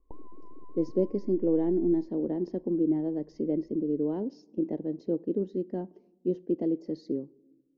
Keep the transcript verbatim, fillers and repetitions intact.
Les beques inclouran una assegurança combinada d'accidents individuals, intervenció quirúrgica i hospitalització.